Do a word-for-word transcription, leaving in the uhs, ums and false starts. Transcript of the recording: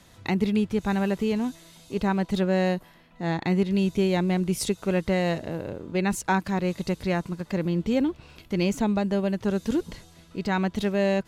ඇඳිරි නීතිය පනවලා තියෙනවා. ඊට අමතරව ඇඳිරි නීතිය යම් යම් දිස්ත්‍රික් වලට වෙනස් ආකාරයකට ක්‍රියාත්මක කරමින් තියෙනවා. ඉතින් ඒ සම්බන්ධව වන තොරතුරුත් ඊට අමතරව